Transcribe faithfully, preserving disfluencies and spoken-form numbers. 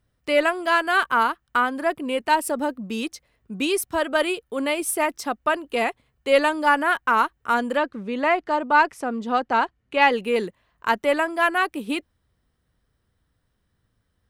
तेलंगाना आ आन्ध्रक नेतासभक बीच बीस फरवरी उन्नैस सए छप्पन केँ तेलंगाना आ आन्ध्रक विलय करबाक समझौता कयल गेल आ तेलंगानाक हित